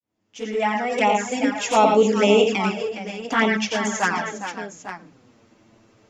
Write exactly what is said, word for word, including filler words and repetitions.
Juliana Yasin, Chua Boon Lay, and Tan Che Sang.